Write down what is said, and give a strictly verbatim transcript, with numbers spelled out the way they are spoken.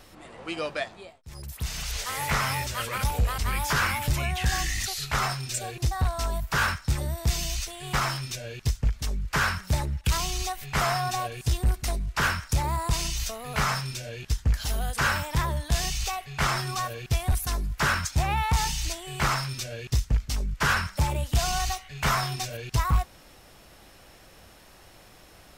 We go back. Yeah.